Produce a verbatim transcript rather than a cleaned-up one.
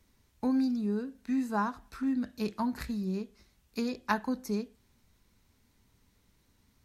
Au milieu, buvard, plume et encrier, et, à côté